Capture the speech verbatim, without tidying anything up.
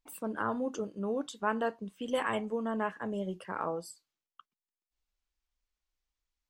Von Armut und Not wanderten viele Einwohner nach Amerika aus.